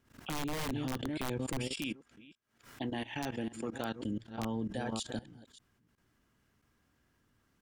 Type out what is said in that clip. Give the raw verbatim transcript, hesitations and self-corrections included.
I learned how to care for sheep, and I haven't forgotten how that's done.